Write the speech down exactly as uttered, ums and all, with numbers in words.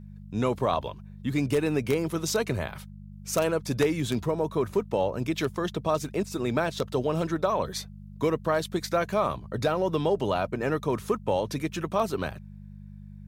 No problem. You can get in the game for the second half. Sign up today using promo code FOOTBALL and get your first deposit instantly matched up to one hundred dollars. Go to prize picks dot com or download the mobile app and enter code FOOTBALL to get your deposit match.